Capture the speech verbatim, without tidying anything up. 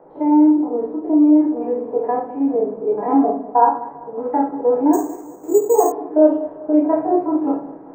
Pour me soutenir, mon jeudi c'est gratuit, n'hésitez vraiment pas, ça ne vous coûte rien. Cliquez la petite cloche pour les personnes qui sont sur